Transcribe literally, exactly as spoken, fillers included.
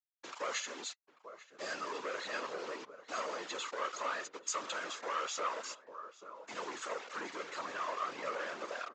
questions, and a little bit of hand-holding, not only just for our clients, but sometimes for ourselves. You know, we felt pretty good coming out on the other end of that.